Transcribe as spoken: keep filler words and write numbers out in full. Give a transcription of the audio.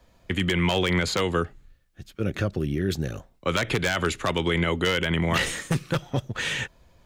Have you been mulling this over? It's been a couple of years now. Well, that cadaver's probably no good anymore. No.